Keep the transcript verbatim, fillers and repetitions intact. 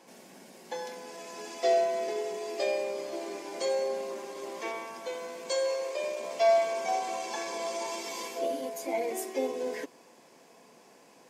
Has been